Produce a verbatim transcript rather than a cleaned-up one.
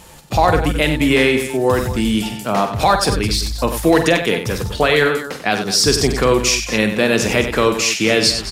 part of the N B A for the uh, parts, at least, of four decades as a player, as an assistant coach, and then as a head coach. He has